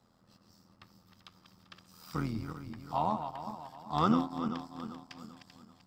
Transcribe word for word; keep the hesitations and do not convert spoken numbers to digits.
free or un